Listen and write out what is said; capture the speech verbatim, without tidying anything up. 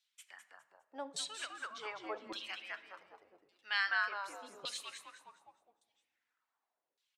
non solo geopoliticamente, ma anche psicologicamente.